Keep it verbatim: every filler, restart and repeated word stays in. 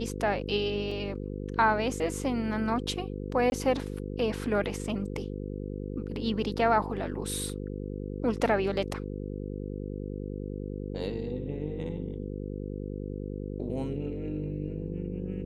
Lista, eh, a veces en la noche puede ser eh, fluorescente y brilla bajo la luz ultravioleta. Eh, un